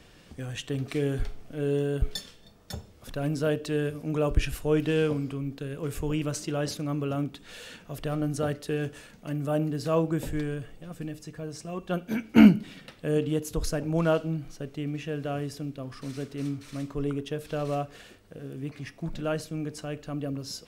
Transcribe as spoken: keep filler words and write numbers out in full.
Ja, ich denke, äh, auf der einen Seite unglaubliche Freude und, und äh, Euphorie, was die Leistung anbelangt. Auf der anderen Seite ein weinendes Auge für, ja, für den F C Kaiserslautern, äh, die jetzt doch seit Monaten, seitdem Michael da ist und auch schon seitdem mein Kollege Jeff da war, äh, wirklich gute Leistungen gezeigt haben. Die haben das